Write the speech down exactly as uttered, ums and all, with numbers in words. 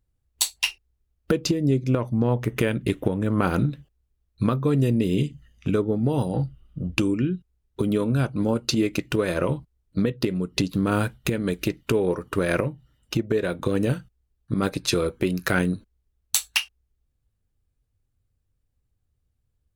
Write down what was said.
Pe tye nyig lok mo keken I kwonge man ma gonye ni lobo mo, dul onyo ngat mo tye ki twero me timo tic ma keme ki turo twero ki bedo agonya ma kicoyo piny kany.